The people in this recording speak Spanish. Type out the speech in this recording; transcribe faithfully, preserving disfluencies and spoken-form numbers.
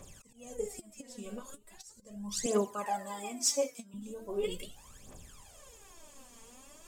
Guía de Ciencias Biológicas del Museo Paranaense Emilio Goeldi.